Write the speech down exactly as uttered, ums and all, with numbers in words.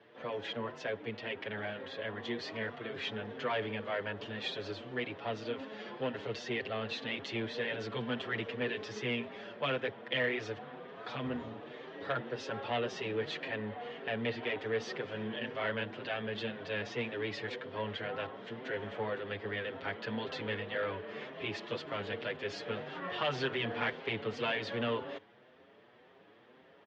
approach north-south being taken around uh, reducing air pollution and driving environmental initiatives is really positive. Wonderful to see it launched in A T U today, and as a government really committed to seeing what are the areas of common purpose and policy which can uh, mitigate the risk of an environmental damage, and uh, seeing the research component around that driven forward will make a real impact. A multi-million euro Peace Plus project like this will positively impact people's lives. We know